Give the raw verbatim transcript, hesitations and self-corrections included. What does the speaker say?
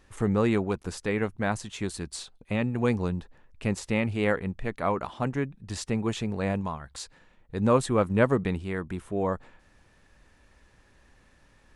familiar with the state of Massachusetts and New England can stand here and pick out a hundred distinguishing landmarks, and those who have never been here before